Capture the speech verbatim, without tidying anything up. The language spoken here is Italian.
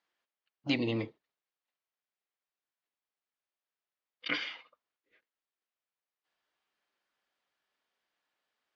Dimmi, dimmi.